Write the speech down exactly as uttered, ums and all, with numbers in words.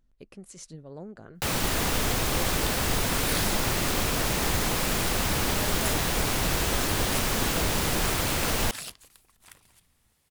It consisted of a long gun.